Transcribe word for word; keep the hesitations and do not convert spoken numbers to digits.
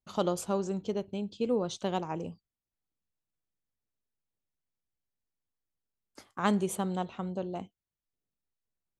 خلاص هوزن كده اتنين كيلو واشتغل عليهم. عندي سمنة الحمد لله.